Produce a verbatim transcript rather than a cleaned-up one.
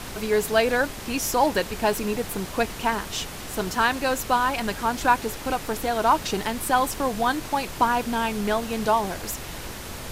Years later, he sold it because he needed some quick cash. Some time goes by and the contract is put up for sale at auction and sells for one point five nine million dollars.